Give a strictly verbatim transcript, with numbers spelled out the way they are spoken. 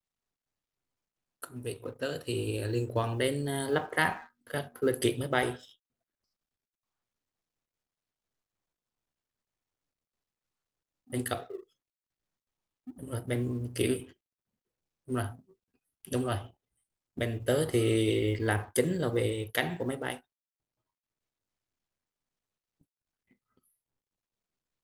Công việc của tớ thì liên quan đến à, lắp ráp các linh kiện máy bay. Bên cạnh đúng rồi, bên kiểu đúng rồi, đúng rồi. Bên tớ thì làm chính là về cánh của máy bay.